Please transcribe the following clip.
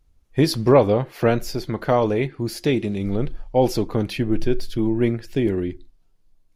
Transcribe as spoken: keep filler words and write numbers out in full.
His brother Francis Macaulay, who stayed in England, also contributed to ring theory.